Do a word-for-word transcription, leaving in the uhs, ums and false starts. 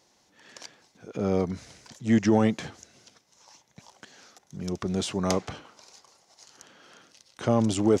um, U-joint. Let me open this one up. Comes with